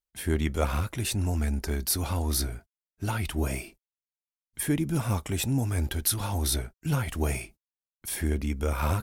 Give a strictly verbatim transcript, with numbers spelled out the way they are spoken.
Für die behaglichen Momente zu Hause, Lightway. Für die behaglichen Momente zu Hause, Lightway. Für die behaglichen